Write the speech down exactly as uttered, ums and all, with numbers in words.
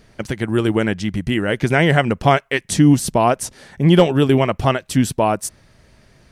if they could really win a G P P, right? Because now you're having to punt at two spots, and you don't really want to punt at two spots